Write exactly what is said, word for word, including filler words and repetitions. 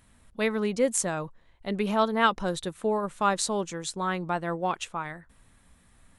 Waverley did so, and beheld an outpost of four or five soldiers lying by their watchfire.